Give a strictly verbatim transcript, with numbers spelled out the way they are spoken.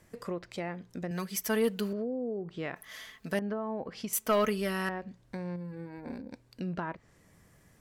krótkie, będą historie długie, będą historie mm, bardzo